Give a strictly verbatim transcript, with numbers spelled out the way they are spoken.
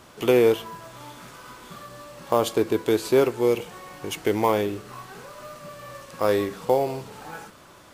player, H T T P server, deci pe my ai home,